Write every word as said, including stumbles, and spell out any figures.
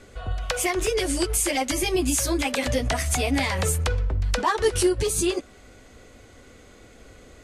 Samedi neuf août, c'est la deuxième édition de la Garden Party à Naast. Barbecue, piscine